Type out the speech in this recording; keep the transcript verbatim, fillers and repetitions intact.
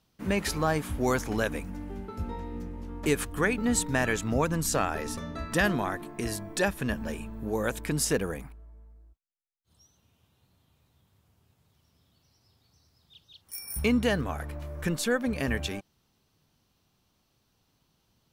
makes life worth living. If greatness matters more than size, Denmark is definitely worth considering. In Denmark, conserving energy